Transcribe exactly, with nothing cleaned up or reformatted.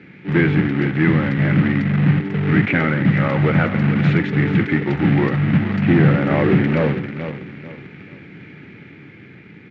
busy reviewing and re- recounting uh, what happened in the sixties to people who were here and already know.